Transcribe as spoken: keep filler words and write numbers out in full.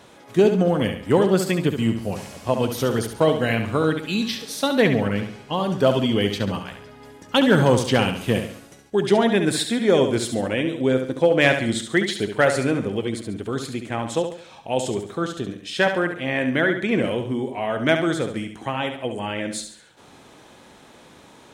Good morning. You're listening to Viewpoint, a public service program heard each Sunday morning on W H M I. I'm your host, John King. We're joined in the studio this morning with Nicole Matthews-Creech, the president of the Livingston Diversity Council, also with Kirsten Shepard and Mary Bino, who are members of the Pride Alliance.